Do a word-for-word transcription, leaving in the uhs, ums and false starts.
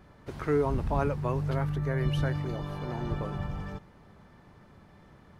The crew on the pilot boat, they'll have to get him safely off and on the boat.